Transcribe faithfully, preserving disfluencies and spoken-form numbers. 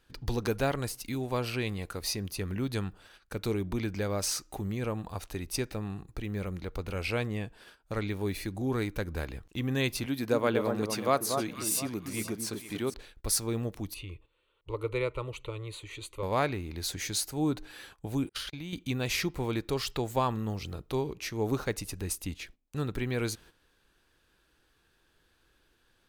Благодарность и уважение ко всем тем людям, которые были для вас кумиром, авторитетом, примером для подражания, ролевой фигурой и так далее. Именно эти люди давали вам мотивацию и силы двигаться вперед по своему пути. Благодаря тому, что они существовали или существуют, вы шли и нащупывали то, что вам нужно, то, чего вы хотите достичь. Ну, например, из